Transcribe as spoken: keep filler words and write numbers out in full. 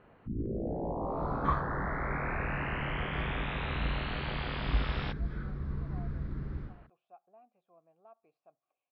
Länsi-Suomen Lapissa